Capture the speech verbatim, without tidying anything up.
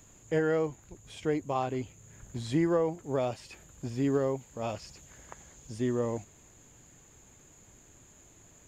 Arrow straight body, zero rust, zero rust, zero